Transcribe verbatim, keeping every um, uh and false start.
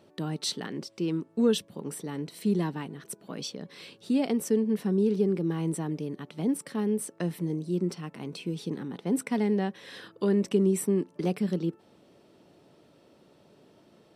Deutschland, dem Ursprungsland vieler Weihnachtsbräuche. Hier entzünden Familien gemeinsam den Adventskranz, öffnen jeden Tag ein Türchen am Adventskalender und genießen leckere Lebensmittel.